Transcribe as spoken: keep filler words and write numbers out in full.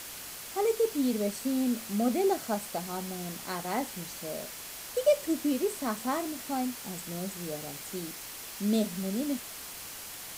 حالا که پیر بشیم مدل خواسته هامون عوض میشه. دیگه تو پیری سفر میخوایم از نوع زیارتی، مهمونی میخوایم